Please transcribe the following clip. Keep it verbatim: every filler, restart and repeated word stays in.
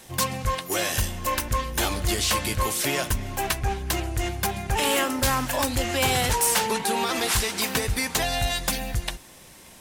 We, na mjeshi kikofia. I am Ram on the beat. Utuma message baby baby.